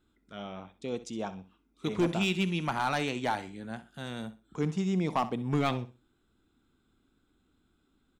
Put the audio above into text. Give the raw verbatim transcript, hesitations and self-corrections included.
เอ่อเจอเจียงคือพื้นที่ที่มีมหาลัยใหญ่ๆนะเออพื้นที่ที่มีความเป็นเมือง